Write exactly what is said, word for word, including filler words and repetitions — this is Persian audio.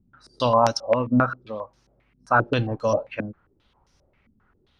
ساعتها وقت را صرف نگاه کرد.